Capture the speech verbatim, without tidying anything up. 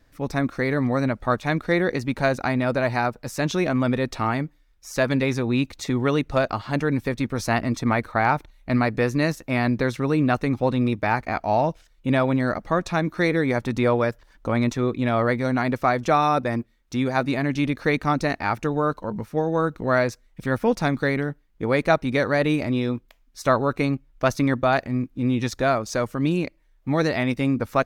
full-time creator more than a part-time creator is because I know that I have essentially unlimited time, seven days a week, to really put one hundred fifty percent into my craft and my business. And there's really nothing holding me back at all. You know, when you're a part-time creator, you have to deal with going into, you know, a regular nine to five job. And do you have the energy to create content after work or before work? Whereas if you're a full-time creator, you wake up, you get ready, and you start working, busting your butt, and, and you just go. So for me, more than anything, the